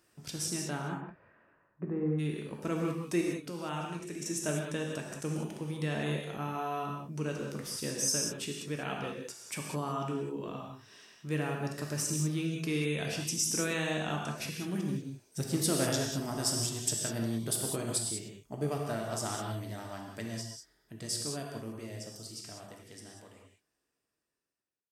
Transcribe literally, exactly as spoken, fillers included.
Přesně tak, kdy opravdu ty továrny, které si stavíte, tak tomu odpovídají a budete prostě se učit vyrábět čokoládu a vyrábět kapesní hodinky a šicí stroje a tak všechno možný. Zatímco ve hře to máte samozřejmě přetavení do spokojenosti obyvatel a zároveň vydělávání peněz, v deskové podobě za to získáváte vítězné body.